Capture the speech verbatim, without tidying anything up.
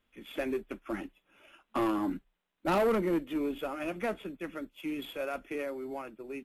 send it to print. Um, now what I'm going to do is, um, and I've got some different cues set up here. We want to delete